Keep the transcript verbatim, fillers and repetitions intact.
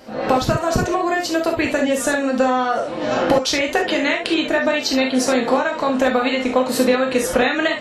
Pa šta znam, šta ti mogu reći na to pitanje, sam da početak je neki i treba ići nekim svojim korakom, treba vidjeti koliko su djevojke spremne.